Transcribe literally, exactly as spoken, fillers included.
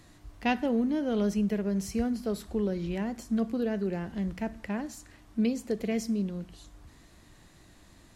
Cada una de les intervencions dels col·legiats no podrà durar, en cap cas, més de tres minuts.